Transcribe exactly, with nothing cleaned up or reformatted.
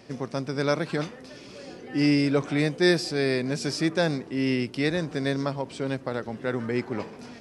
importantes de la región y los clientes eh, necesitan y quieren tener más opciones para comprar un vehículo.